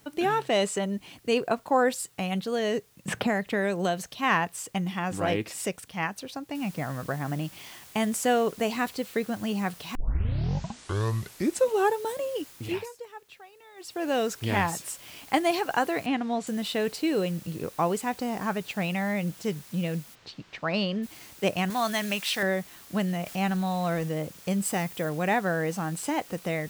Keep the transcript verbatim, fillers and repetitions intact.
of The Office. And they, of course, Angela's character loves cats and has right. like six cats or something. I can't remember how many. And so they have to frequently have cats. Um, it's a lot of money. Yes. You have to have trainers for those cats. Yes. And they have other animals in the show too. And you always have to have a trainer and to, you know, train the animal and then make sure when the animal or the insect or whatever is on set that they're